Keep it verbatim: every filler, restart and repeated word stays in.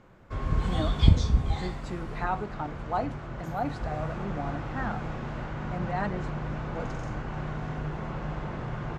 you know, to, to have the kind of life and lifestyle that we want to have. And that is what